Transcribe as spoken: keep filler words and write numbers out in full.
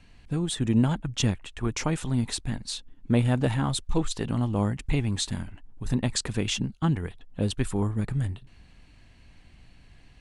Those who do not object to a trifling expense may have the house posted on a large paving stone, with an excavation under it, as before recommended.